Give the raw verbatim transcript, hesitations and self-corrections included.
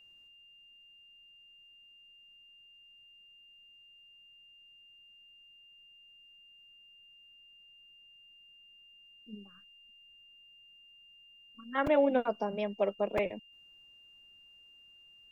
Va. Mándame uno también por correo.